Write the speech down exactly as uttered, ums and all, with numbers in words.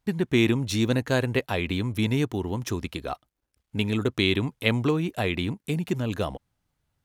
ക്ലയന്റിന്റെ പേരും ജീവനക്കാരന്റെ ഐഡിയും വിനയപൂർവ്വം ചോദിക്കുക, നിങ്ങളുടെ പേരും എംപ്ലോയീ ഐഡിയും എനിക്ക് നൽകാമോ?